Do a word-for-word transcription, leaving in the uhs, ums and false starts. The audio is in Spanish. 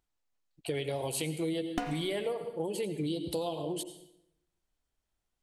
Que Bielorrusia incluye, Bielorrusia incluye toda Rusia.